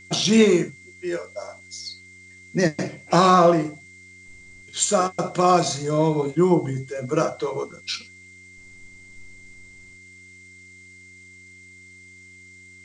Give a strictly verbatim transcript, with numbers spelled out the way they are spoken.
živ bio danas. Ne, ali sad pazi ovo, ljubite, brat, ovo da čuje.